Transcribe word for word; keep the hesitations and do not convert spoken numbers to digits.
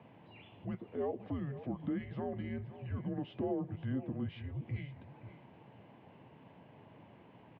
Without food for days on end, you're going to starve to death unless you eat.